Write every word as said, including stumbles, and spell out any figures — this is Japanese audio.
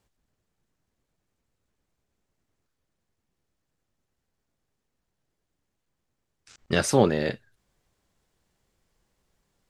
いや、そうね。